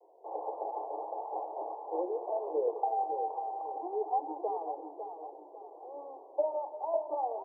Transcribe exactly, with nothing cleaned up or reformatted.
hundred dollars.